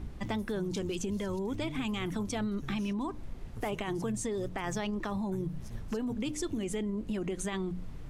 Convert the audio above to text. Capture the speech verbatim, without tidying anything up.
Tăng cường chuẩn bị chiến đấu Tết hai không hai mốt tại cảng quân sự Tả Doanh Cao Hùng với mục đích giúp người dân hiểu được rằng